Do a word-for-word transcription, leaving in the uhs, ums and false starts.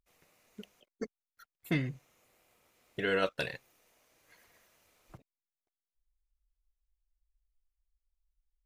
うん。いろいろあったね。